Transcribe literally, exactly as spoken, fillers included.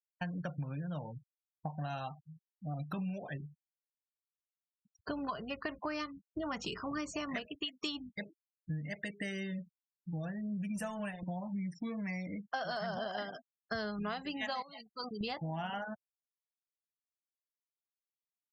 sang những tập mới nữa rồi. Hoặc là uh, cơm nguội. Cơm nguội nghe quen quen, nhưng mà chị không hay xem mấy cái tin tin. ép pê tê có Vinh Dâu này, có Huỳnh Phương này. Ờ ờ ờ ờ ờ nói Vinh Dâu Huỳnh Phương thì biết. Có